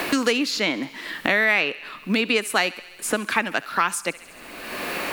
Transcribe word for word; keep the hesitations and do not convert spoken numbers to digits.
All right, maybe it's like some kind of acrostic